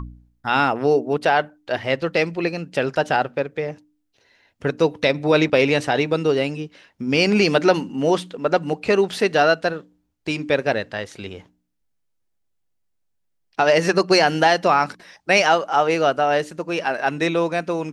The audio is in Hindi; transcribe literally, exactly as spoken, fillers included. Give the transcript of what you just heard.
हाँ, वो वो चार है तो टेम्पू, लेकिन चलता चार पैर पे है। फिर तो टेम्पू वाली पहेलियां सारी बंद हो जाएंगी। मेनली मतलब मोस्ट मतलब मुख्य रूप से ज्यादातर तीन पैर का रहता है इसलिए। अब ऐसे तो कोई अंधा है तो आंख नहीं। अब अब एक बताओ, ऐसे तो कोई अ- अंधे लोग हैं तो